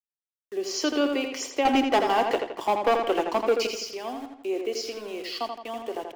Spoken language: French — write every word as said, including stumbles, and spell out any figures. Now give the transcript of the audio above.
Le Sodobik Sternitamak remporte la compétition et est désigné champion de la